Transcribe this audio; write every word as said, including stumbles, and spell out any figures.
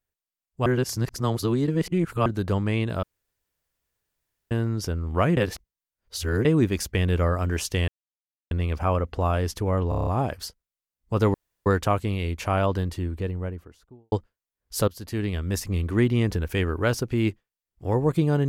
Where this next knows the lead of it, you've got the domain of and write it. Today we've expanded our understanding of how it applies to our lives. Whether we're talking a child into getting ready for school, substituting a missing ingredient in a favorite recipe, or working on a